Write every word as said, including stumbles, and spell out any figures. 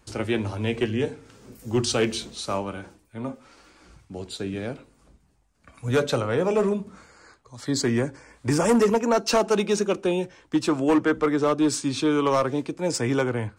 इस तरफ ये नहाने के लिए गुड साइड शावर है है ना, बहुत सही है यार, मुझे अच्छा लगा ये वाला रूम, काफी सही है। डिजाइन देखना कितना अच्छा तरीके से करते हैं ये, पीछे वॉलपेपर के साथ ये शीशे जो लगा रखे हैं कितने सही लग रहे हैं।